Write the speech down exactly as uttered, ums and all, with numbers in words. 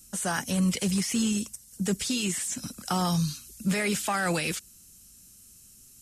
And if you see the piece um, very far away,